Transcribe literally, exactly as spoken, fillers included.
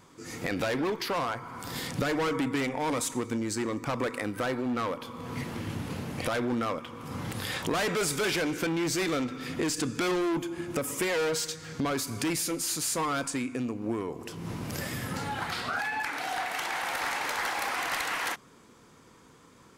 And they will try. They won't be being honest with the New Zealand public, and they will know it. They will know it. Labour's vision for New Zealand is to build the fairest, most decent society in the world.